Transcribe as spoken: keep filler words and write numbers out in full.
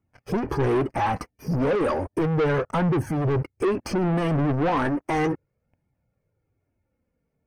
He played at Yale in their undefeated eighteen ninety-one and